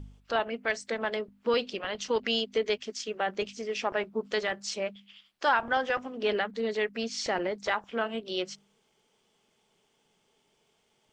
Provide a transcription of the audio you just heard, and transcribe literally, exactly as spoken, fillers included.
তো আমি ফার্স্টে মানে বই কি মানে ছবিতে দেখেছি বা দেখেছি যে সবাই ঘুরতে যাচ্ছে। তো আমরাও যখন গেলাম দুই হাজার বিশ সালে জাফলং এ গিয়েছি।